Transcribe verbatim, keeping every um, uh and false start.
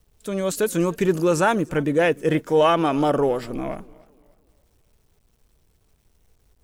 Что у него остается? У него перед глазами пробегает реклама мороженого.